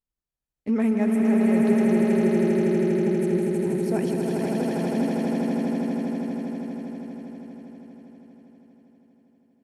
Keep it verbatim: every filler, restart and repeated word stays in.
In meinen ganzen So, ich